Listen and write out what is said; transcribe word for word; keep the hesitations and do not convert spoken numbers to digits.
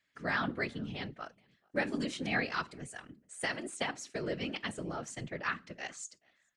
Groundbreaking handbook. Revolutionary optimism. Seven steps for living as a love-centered activist.